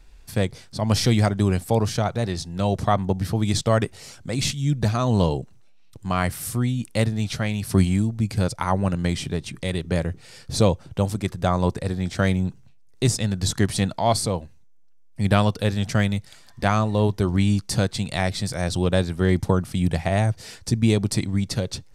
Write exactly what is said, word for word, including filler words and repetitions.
effect. So I'm gonna show you how to do it in Photoshop. That is no problem. But before we get started, make sure you download my free editing training for you, because I want to make sure that you edit better. So don't forget to download the editing training. It's in the description. Also, you download the editing training, download the retouching actions as well. That is very important for you to have, to be able to retouch